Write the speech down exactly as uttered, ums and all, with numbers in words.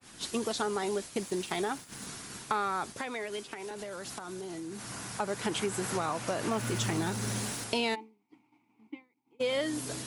English online with kids in China. Uh, primarily China. There were some in other countries as well, but mostly China. And there is